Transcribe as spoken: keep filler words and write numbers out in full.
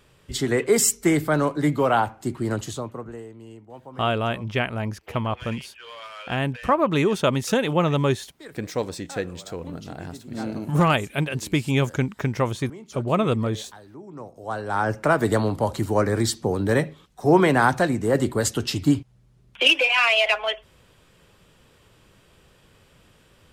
E Stefano Ligoratti, qui non ci sono problemi. Buon pomeriggio. Highlighting Jack Lang's comeuppance. And probably also, I mean, certainly one of the most... controversy-tinged tournament, that has to be said. Right, and, and speaking of con- controversy, one of the most... all'uno o all'altra, vediamo un po' chi vuole rispondere, come è nata l'idea di questo C D? L'idea era molto...